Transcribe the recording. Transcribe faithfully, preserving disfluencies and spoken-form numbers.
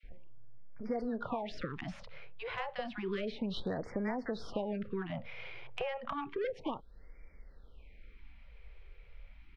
getting your car serviced. You have those relationships, and those are so important. And um, for Mitzvah,